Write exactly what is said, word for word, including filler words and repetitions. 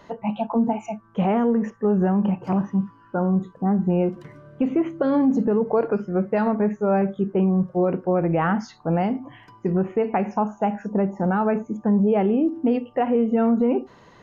até que acontece aquela explosão, que é aquela sensação de prazer, que se expande pelo corpo. Se você é uma pessoa que tem um corpo orgástico, né? Se você faz só sexo tradicional, vai se expandir ali meio que para a região genital.